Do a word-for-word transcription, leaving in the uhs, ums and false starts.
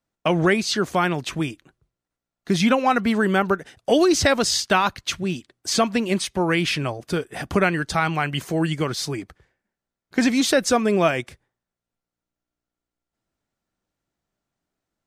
erase your final tweet because you don't want to be remembered. Always have a stock tweet, something inspirational to put on your timeline before you go to sleep. Because if you said something like,